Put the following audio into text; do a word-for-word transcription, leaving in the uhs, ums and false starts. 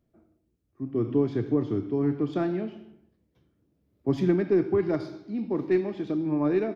fruto de todo ese esfuerzo de todos estos años. Posiblemente después las importemos, esa misma madera,